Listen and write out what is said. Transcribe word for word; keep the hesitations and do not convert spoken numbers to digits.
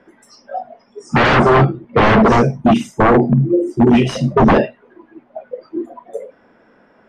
Água, pedra e fogo, fuja se puder.